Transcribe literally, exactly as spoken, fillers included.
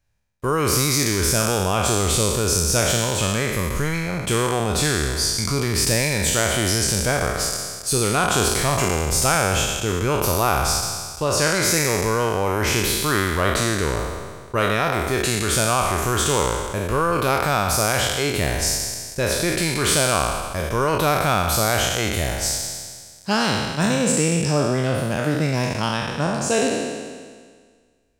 Burrows' easy-to-assemble modular sofas and sectionals are made from premium, durable materials, including stain and scratch-resistant fabrics. So they're not just comfortable and stylish, they're built to last. Plus, every single Burrow order ships free right to your door. Right now, get fifteen percent off your first order at burrow.com slash acast. That's fifteen percent off at burrow.com slash acast. Hi, my name is Danny Pellegrino from Everything Iconic, and I'm excited